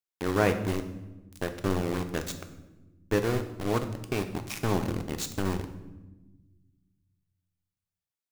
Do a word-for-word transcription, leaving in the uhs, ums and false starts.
You're right, Nick, said Colonel Winchester. Bitter, more to the king had shown him his tone.